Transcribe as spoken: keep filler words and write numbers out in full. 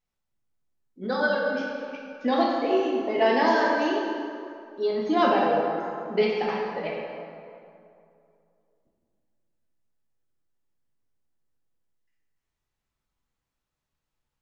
No dormí, no, sí, pero no dormí y encima perdimos. Desastre.